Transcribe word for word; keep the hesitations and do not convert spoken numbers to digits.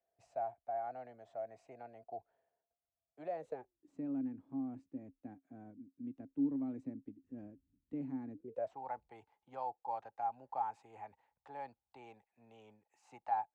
tai anonymisoinnissa siinä on niin kuin yleensä sellainen haaste, että ä, mitä turvallisempi ä, tehdään, että mitä suurempi joukko otetaan mukaan siihen klönttiin, niin sitä